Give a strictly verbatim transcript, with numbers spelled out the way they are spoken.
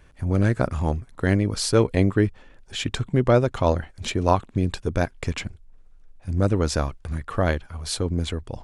And when I got home, Granny was so angry that she took me by the collar and she locked me into the back kitchen. And Mother was out, and I cried. I was so miserable.